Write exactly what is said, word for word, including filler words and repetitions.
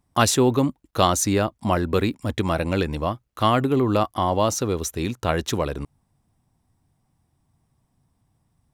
അശോകം, കാസിയ, mulberry, മറ്റ് മരങ്ങൾ എന്നിവ കാടുകളുള്ള ആവാസവ്യവസ്ഥയിൽ തഴച്ചുവളരുന്നു.